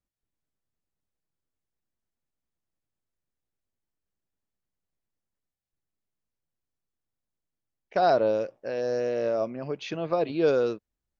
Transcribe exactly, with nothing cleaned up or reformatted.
Cara, é, a minha rotina varia